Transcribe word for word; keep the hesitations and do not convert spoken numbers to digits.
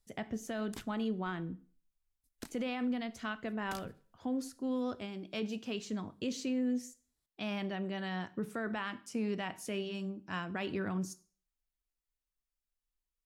Episode twenty-one. Today I'm going to talk about homeschool and educational issues, and I'm going to refer back to that saying, uh, write your own